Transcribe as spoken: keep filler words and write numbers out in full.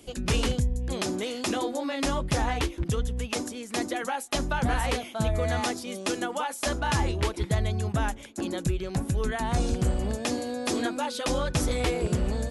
Me, mm, me, no woman, no cry. Don't play your tears, not a Rastafari. Niko na machis, tuna wasabai. Wote dana nyumba, inabidi mfurai. Tunapasha wote.